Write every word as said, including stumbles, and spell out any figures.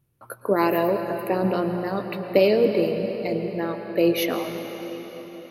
Grotto are found on Mount Baoding and Mount Beishan.